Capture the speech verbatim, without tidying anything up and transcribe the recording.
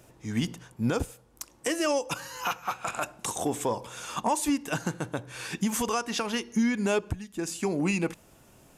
huit, neuf et zéro. Trop fort. Ensuite, il vous faudra télécharger une application. Oui, une application.